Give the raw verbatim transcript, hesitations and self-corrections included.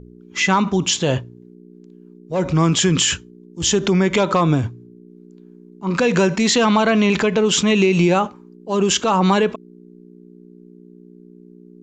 श्याम पूछता है, what nonsense, उससे तुम्हें क्या काम है? अंकल, गलती से हमारा नेल कटर उसने ले लिया और उसका हमारे